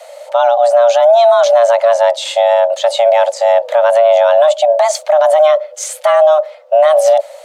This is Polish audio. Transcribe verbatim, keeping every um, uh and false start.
Polu uznał, że nie można zakazać przedsiębiorcy prowadzenia działalności bez wprowadzenia stanu nadzwyczajnego.